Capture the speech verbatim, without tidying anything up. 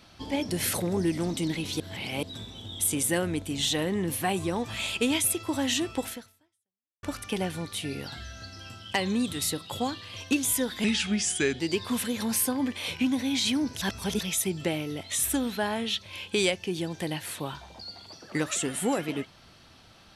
Paix de front le long d'une rivière. Ces hommes étaient jeunes, vaillants et assez courageux pour faire face à n'importe quelle aventure. Amis de surcroît, ils se réjouissaient de découvrir ensemble une région qui apparaissait belle, sauvage et accueillante à la fois. Leurs chevaux avaient le